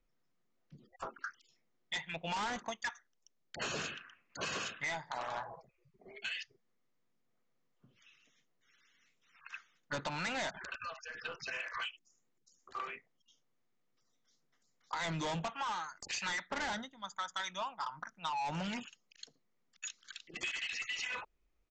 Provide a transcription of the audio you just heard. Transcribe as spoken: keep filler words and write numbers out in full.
Eh, mau kemana kocak? Ya, salah. Ada temennya nggak ya? A M dua puluh empat mah sniper ya, hanya cuma sekali-sekali doang, kampret, nggak ngomong nih.